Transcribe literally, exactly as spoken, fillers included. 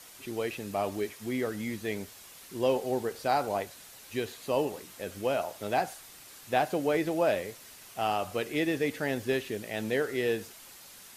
situation by which we are using low orbit satellites just solely as well. Now that's that's a ways away, uh, but it is a transition, and there is